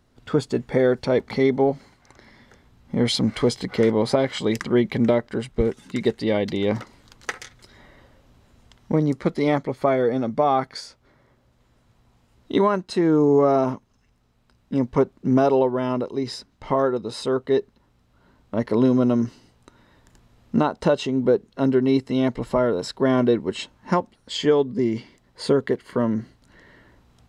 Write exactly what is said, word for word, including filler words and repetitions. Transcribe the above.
twisted pair type cable. Here's some twisted cable. It's actually three conductors, but you get the idea. When you put the amplifier in a box, you want to uh, you know, put metal around at least part of the circuit, like aluminum, not touching but underneath the amplifier that's grounded, which helps shield the circuit from